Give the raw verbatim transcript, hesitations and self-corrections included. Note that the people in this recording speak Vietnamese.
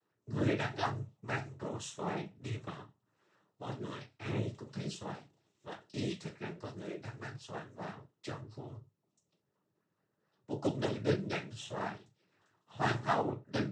người đã làm đặt câu xoay đi vào. Mọi người ai cũng thấy xoay và ý thức rằng có người đang mang xoay vào trong vườn. Một cuộc đời đến nhận xoay, hoàng hậu đứng